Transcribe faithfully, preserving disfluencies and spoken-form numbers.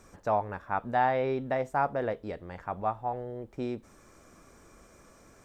จองนะครับได้ได้ทราบรายละเอียดไหมครับว่าห้องที่